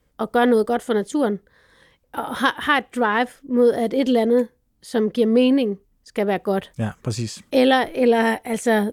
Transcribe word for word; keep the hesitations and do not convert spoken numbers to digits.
og gør noget godt for naturen, og har, har et drive mod, at et eller andet, som giver mening, skal være godt. Ja, præcis. Eller, eller altså,